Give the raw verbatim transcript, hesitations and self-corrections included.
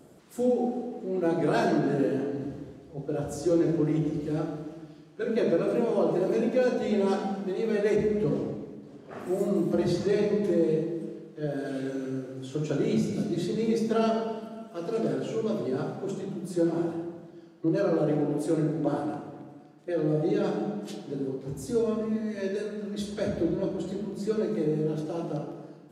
Fu una grande operazione politica perché per la prima volta in America Latina veniva eletto un presidente eh, socialista di sinistra attraverso la via costituzionale. Non era la rivoluzione cubana, era la via delle votazioni e del rispetto di una Costituzione che era stata